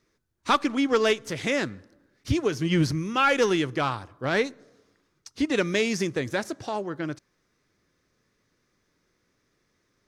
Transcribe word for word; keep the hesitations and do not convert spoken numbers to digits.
How could we relate to him? He was used mightily of God, right? He did amazing things. That's the Paul we're going to